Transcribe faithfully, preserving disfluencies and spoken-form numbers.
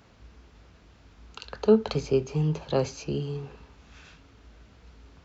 кто президент в россии